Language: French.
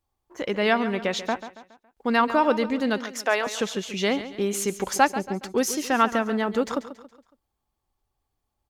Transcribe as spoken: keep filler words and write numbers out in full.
Et d'ailleurs, on ne le cache pas, on est encore au début de notre expérience sur ce sujet, et c'est pour ça qu'on compte aussi faire intervenir d'autres